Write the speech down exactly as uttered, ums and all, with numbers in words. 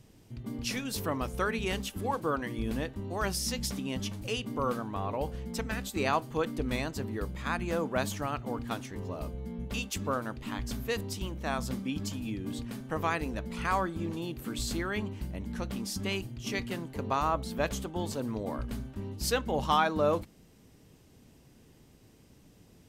Choose from a thirty inch four burner unit or a sixty inch eight burner model to match the output demands of your patio, restaurant, or country club. Each burner packs fifteen thousand B T Us, providing the power you need for searing and cooking steak, chicken, kebabs, vegetables, and more. Simple high-low